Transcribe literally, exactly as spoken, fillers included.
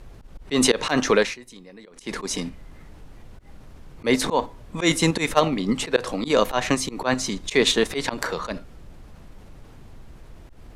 并且判处了十几年的有期徒刑。没错，未经对方明确的同意而发生性关系确实非常可恨。